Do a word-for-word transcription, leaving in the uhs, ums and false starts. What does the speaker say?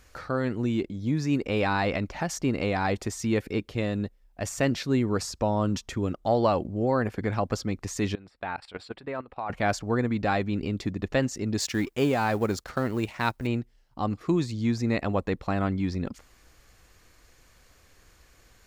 currently using A I and testing A I to see if it can essentially respond to an all-out war and if it could help us make decisions faster. So today on the podcast, we're going to be diving into the defense industry, A I, what is currently happening, um, who's using it, and what they plan on using it for.